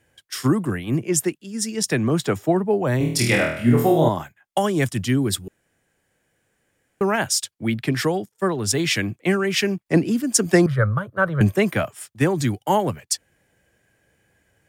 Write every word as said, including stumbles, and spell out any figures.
TruGreen is the easiest and most affordable way to get a beautiful lawn. All you have to do is the rest. Weed control, fertilization, aeration, and even some things you might not even think of. They'll do all of it.